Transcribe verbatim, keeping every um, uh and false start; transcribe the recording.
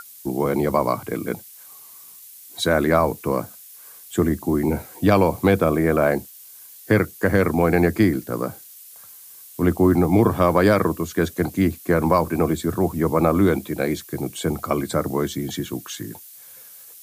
luoen ja vavahdellen. Sääli autoa. Se oli kuin jalo metallieläin, herkkä, hermoinen ja kiiltävä. Oli kuin murhaava jarrutus kesken kiihkeän vauhdin olisi ruhjovana lyöntinä iskenyt sen kallisarvoisiin sisuksiin.